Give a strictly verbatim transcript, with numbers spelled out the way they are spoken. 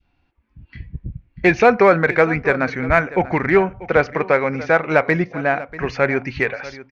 El salto al mercado internacional ocurrió tras protagonizar la película Rosario Tijeras.